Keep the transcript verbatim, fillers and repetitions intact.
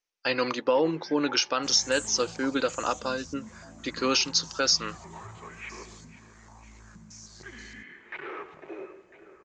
Ein um die Baumkrone gespanntes Netz soll Vögel davon abhalten, die Kirschen zu fressen.